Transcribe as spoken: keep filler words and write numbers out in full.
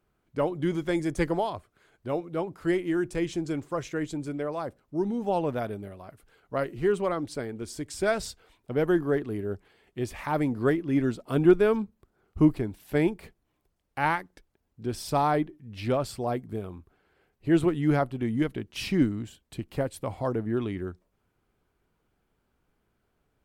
Don't do the things that tick them off. Don't, don't create irritations and frustrations in their life. Remove all of that in their life, right? Here's what I'm saying. The success of every great leader is having great leaders under them who can think, act, decide just like them. Here's what you have to do. You have to choose to catch the heart of your leader.